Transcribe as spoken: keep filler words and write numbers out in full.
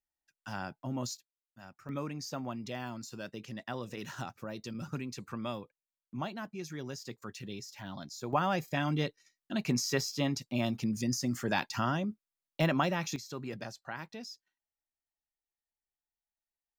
uh, almost uh, promoting someone down so that they can elevate up, right? Demoting to promote might not be as realistic for today's talent. So while I found it kind of consistent and convincing for that time, and it might actually still be a best practice,